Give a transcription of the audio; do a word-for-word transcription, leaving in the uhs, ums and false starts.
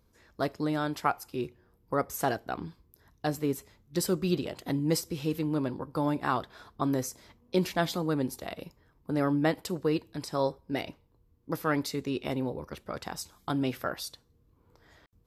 like Leon Trotsky, were upset at them, as these disobedient and misbehaving women were going out on this International Women's Day when they were meant to wait until May, referring to the annual workers' protest on May first.